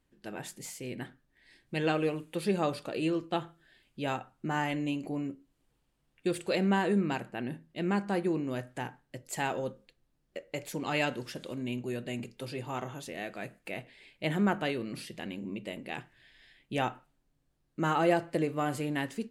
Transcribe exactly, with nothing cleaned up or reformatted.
siinä. Meillä oli ollut tosi hauska ilta ja mä en niin kuin, just kun en mä ymmärtänyt, en mä tajunnut, että, että sä oot, että sun ajatukset on niin kuin jotenkin tosi harhaisia ja kaikkea. Enhän mä tajunnut sitä niin kuin mitenkään. Ja mä ajattelin vaan siinä, että vittu,